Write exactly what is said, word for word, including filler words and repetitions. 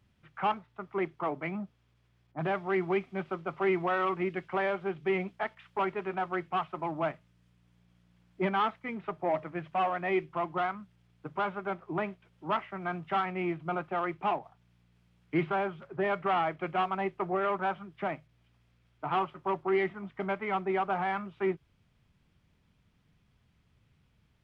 constantly probing, and every weakness of the free world he declares as being exploited in every possible way. In asking support of his foreign aid program, the president linked Russian and Chinese military power. He says their drive to dominate the world hasn't changed. The House Appropriations Committee, on the other hand, sees